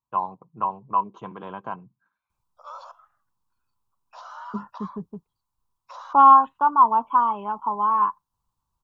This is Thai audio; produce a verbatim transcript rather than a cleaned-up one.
ดองดองดองเค็มไปเลยแล้วกัน ก็ก็มองว่าใช่ก็เพราะว่า